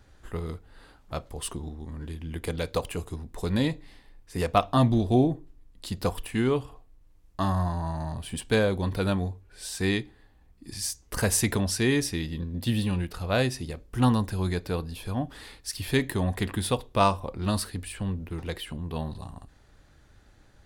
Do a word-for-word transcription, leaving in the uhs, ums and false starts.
euh, bah pour ce que vous, les, le cas de la torture que vous prenez, c'est qu'il n'y a pas un bourreau qui torture un suspect à Guantanamo. C'est, c'est très séquencé, c'est une division du travail, c'est, il y a plein d'interrogateurs différents, ce qui fait qu'en quelque sorte, par l'inscription de l'action dans un